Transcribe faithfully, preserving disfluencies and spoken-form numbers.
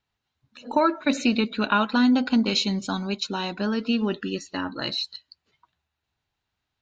The court proceeded to outline the conditions on which liability would be established.